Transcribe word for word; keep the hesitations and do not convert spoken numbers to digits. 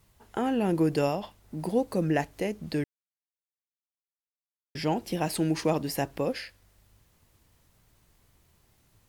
un lingot d'or gros comme la tête de Jean tira son mouchoir de sa poche